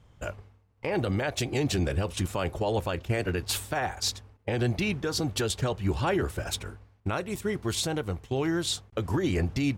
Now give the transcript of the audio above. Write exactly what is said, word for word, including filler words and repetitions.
and a matching engine that helps you find qualified candidates fast. And Indeed doesn't just help you hire faster. ninety-three percent of employers agree Indeed